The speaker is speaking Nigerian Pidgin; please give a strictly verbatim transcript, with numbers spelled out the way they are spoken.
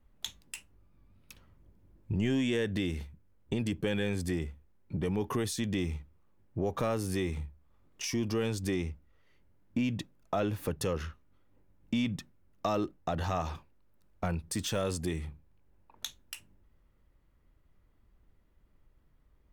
New Year Day, Independence Day, Democracy Day, Workers' Day, Children's Day, Eid al-Fitr, Eid al-Adha, and Teachers' Day.